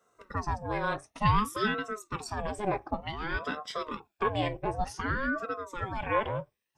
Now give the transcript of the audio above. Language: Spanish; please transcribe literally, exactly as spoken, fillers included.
cosas nuevas que hacían esas personas de la comunidad allá en Chile. También nos gustaban, tenemos algo muy raro.